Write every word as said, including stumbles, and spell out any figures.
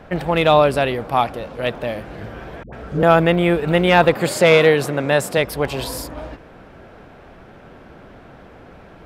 twenty dollars out of your pocket right there. No, and then you and then you have the Crusaders and the Mystics, which is